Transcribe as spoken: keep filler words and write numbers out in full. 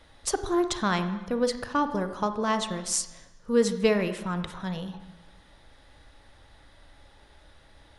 Once upon a time, there was a cobbler called Lazarus, who was very fond of honey.